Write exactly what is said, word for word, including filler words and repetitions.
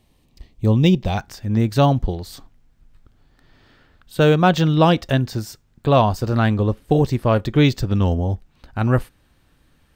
You'll need that in the examples. So imagine light enters glass at an angle of forty-five degrees to the normal and ref